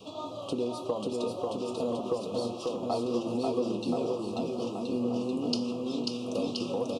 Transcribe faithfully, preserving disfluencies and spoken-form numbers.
Today's promise, today's promise, today's promise. I will never leave you. Thank you.